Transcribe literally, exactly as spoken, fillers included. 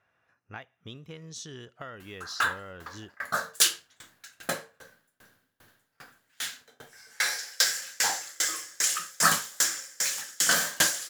来，明天是二月十二日。